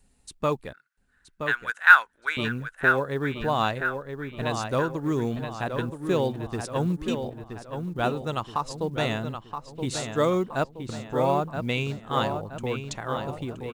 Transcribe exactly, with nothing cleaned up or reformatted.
spoken, spoken, and without waiting for a reply, for a reply, and as though the room had been filled with his own people, rather than a hostile band, he strode up the broad main aisle toward Tower of Healing.